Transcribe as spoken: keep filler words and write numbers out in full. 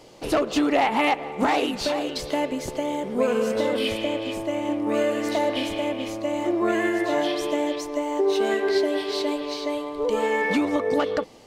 So Judah had rage. Stabby, stab, rage. Stabby, stabby, stab, rage. Stabby, stabby, stab, rage. Stab, stab, stab, shake, shake, shake, shake, dead. You look like a